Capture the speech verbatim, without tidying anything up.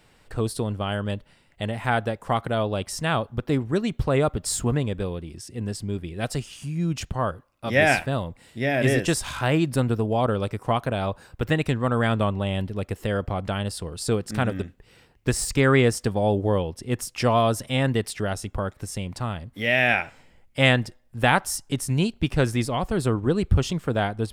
coastal environment, and it had that crocodile-like snout, but they really play up its swimming abilities in this movie. That's a huge part of yeah. this film. Yeah, it is. It just hides under the water like a crocodile, but then it can run around on land like a theropod dinosaur. So it's kind mm-hmm. of the the scariest of all worlds. It's Jaws and it's Jurassic Park at the same time. Yeah. And that's it's neat because these authors are really pushing for that. There's